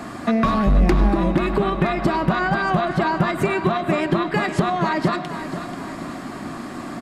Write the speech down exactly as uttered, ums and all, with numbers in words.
Vai comer de bala ou já vai se envolver no cachorro.